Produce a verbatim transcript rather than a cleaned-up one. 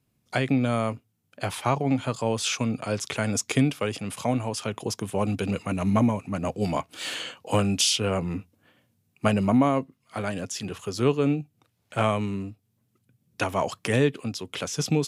eigener Erfahrung heraus schon als kleines Kind, weil ich in einem Frauenhaushalt groß geworden bin mit meiner Mama und meiner Oma. Und ähm, meine Mama, alleinerziehende Friseurin, ähm, da war auch Geld und so Klassismus